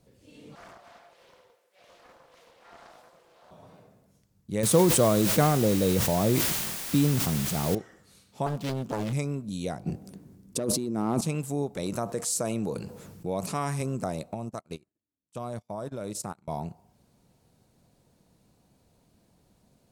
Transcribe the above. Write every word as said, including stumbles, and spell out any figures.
耶穌在加利利海邊行走，看見弟兄二人，就是那稱呼彼得的西門和他兄弟安德烈，在海裏撒網。